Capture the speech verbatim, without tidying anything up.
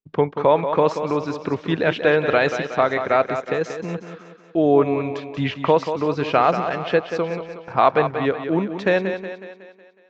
Punkt com, kostenloses Profil erstellen, dreißig Tage gratis testen. Und die kostenlose Chanceneinschätzung haben wir unten